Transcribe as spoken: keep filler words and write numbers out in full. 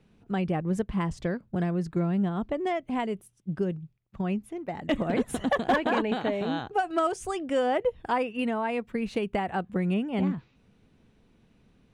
My dad was a pastor when I was growing up, and that had its good points and bad points. Like anything. But mostly good. I, you know, I appreciate that upbringing. And yeah.